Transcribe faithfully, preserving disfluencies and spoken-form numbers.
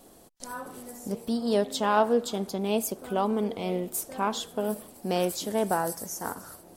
Dapi igl otgavel tschentanè secloman els Casper, Melcher e Balthasar.